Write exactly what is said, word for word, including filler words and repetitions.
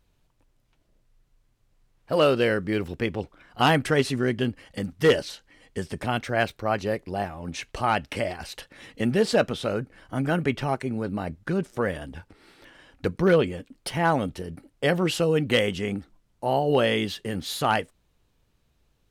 Hello there, beautiful people. I'm Tracy Rigdon, and this is the Contrast Project Lounge podcast. In this episode, I'm going to be talking with my good friend, the brilliant, talented, ever so engaging, always insightful